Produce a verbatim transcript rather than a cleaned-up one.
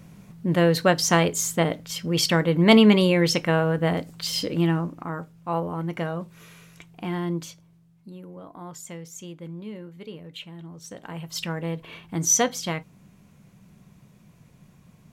those websites that we started many, many years ago that, you know, are all on the go. And you will also see the new video channels that I have started and Substack.